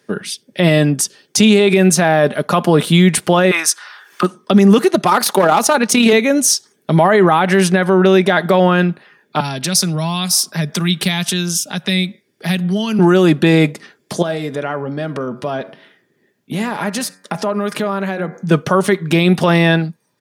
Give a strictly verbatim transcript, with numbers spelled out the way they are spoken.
And T. Higgins had a couple of huge plays. But, I mean, look at the box score. Outside of T. Higgins, Amari Rodgers never really got going. Uh, Justin Ross had three catches, I think. Had one really big play that I remember. But, yeah, I just I thought North Carolina had a, the perfect game plan.